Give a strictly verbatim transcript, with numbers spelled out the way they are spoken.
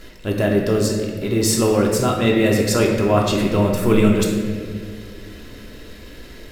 like that. It does. It is slower. It's not maybe as exciting to watch if you don't fully understand.